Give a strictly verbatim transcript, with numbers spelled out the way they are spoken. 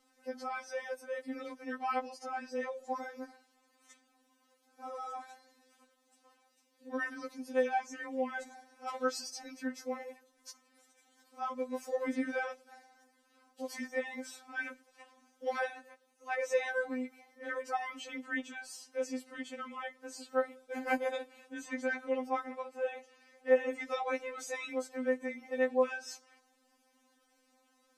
Get to Isaiah today. If you can open your Bibles to Isaiah one. Uh, we're going to be looking today at Isaiah one, uh, verses ten through twenty. Uh, but before we do that, a few things. Uh, one, like I say every week, every time Shane preaches, as he's preaching, I'm like, this is great. This is exactly what I'm talking about today. And if you thought what he was saying was convicting, and it was,